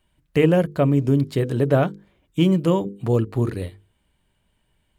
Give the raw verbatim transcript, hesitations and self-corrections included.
ᱴᱮᱞᱟᱨ ᱠᱟᱹᱢᱤ ᱫᱩᱧ ᱪᱮᱫ ᱞᱮᱫᱟ ᱤᱧ ᱫᱚ ᱵᱳᱞᱯᱩᱨ ᱨᱮ᱾